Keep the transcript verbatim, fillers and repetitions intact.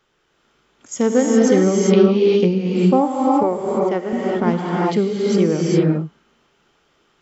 seven zero eight eight four four seven five two zero.